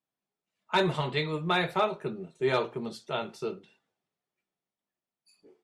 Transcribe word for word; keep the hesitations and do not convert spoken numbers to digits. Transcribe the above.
"I'm hunting with my falcon," the alchemist answered.